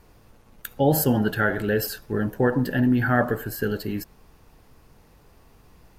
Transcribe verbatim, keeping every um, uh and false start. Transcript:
Also on the target list were important enemy harbour facilities.